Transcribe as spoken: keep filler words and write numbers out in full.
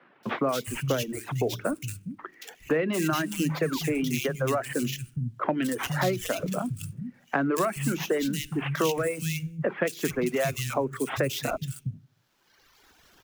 supplier to Australian exporter. Then in nineteen seventeen, you get the Russian communist takeover, and the Russians then destroy effectively the agricultural sector.